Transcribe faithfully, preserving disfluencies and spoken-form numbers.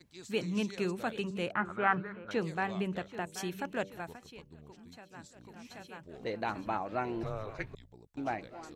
Viện Nghiên cứu và Kinh tế a sê an, trưởng ban biên tập tạp chí Pháp luật và Phát triển cũng cho rằng, cũng cho rằng để đảm bảo rằng minh bạch